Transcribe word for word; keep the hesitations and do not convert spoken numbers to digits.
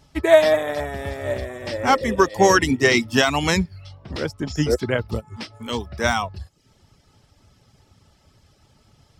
Day. Happy recording day, gentlemen. Rest in peace to that brother. No doubt.